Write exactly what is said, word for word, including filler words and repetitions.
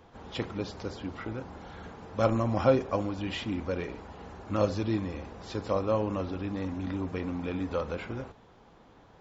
چکلیست تصویب شده، برنامه‌های آموزشی برای ناظرین ستادا و ناظرین ملی و بین المللی داده شده